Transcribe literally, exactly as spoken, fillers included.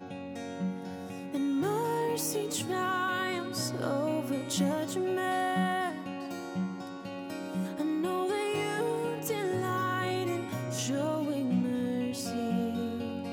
And mercy triumphs over judgment. I know that you delight in showing